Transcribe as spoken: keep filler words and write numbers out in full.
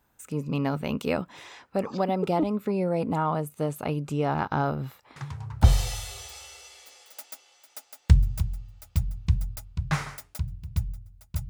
excuse me, no thank you. But what I'm getting for you right now is this idea of